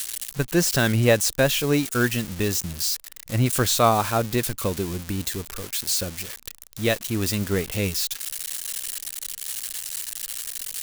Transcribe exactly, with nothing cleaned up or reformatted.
But this time he had specially urgent business, and he foresaw how difficult it would be to approach the subject. Yet he was in great haste.